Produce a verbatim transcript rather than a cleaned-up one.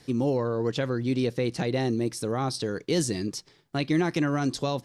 Moore or whichever U D F A tight end makes the roster isn't, like, you're not going to run twelve